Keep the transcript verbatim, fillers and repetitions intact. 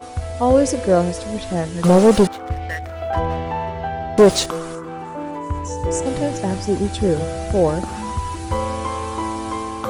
Always a girl has to pretend her never did. Which sometimes absolutely true. Four.